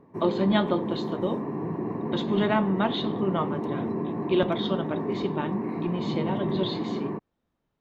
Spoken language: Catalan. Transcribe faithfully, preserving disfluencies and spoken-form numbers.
Al senyal del tastador es posarà en marxa el cronòmetre i la persona participant iniciarà l'exercici.